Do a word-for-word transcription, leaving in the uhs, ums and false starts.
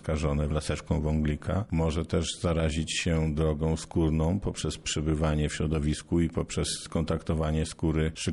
skażone laseczką wąglika może też zarazić się drogą skórną poprzez przebywanie w środowisku i poprzez kontaktowanie skóry